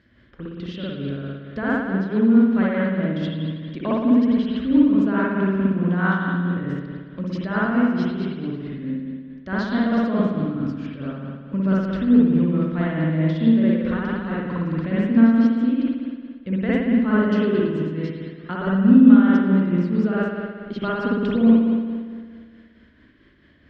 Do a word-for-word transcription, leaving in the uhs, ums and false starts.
Politische Rede. Das sind junge, feiernde Menschen, die offensichtlich tun und sagen dürfen, wonach ihnen ist und sich dabei sichtlich wohlfühlen. Das scheint auch sonst niemanden zu stören. Und was tun junge, feiernde Menschen, wenn die Partyverhalten Konsequenzen nach sich zieht? Im besten Fall entschuldigen sie sich, aber niemals ohne den Zusatz, ich war zu betrunken.